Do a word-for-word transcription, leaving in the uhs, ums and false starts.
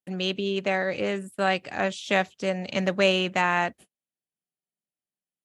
maybe there is like a shift in in the way that